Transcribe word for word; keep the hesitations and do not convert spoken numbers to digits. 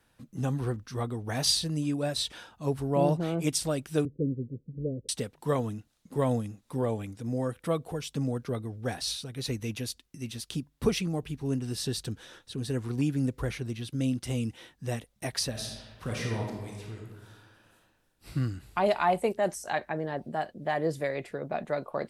number of drug arrests in the U S overall. Mm-hmm. It's like those things are just one step growing, growing, growing. The more drug courts, the more drug arrests. Like I say, they just they just keep pushing more people into the system. So instead of relieving the pressure, they just maintain that excess pressure all the way through. Hmm. I, I think that's, I, I mean, I, that that is very true about drug courts.